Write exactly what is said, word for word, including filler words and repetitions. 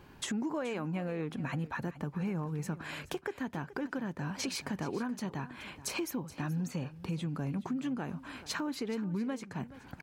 중국어의 영향을 좀 많이 받았다고 해요. 그래서 깨끗하다, 끌끌하다, 씩씩하다, 우람차다, 채소, 남새, 대중가요는 군중가요, 샤워실은 물맞이칸,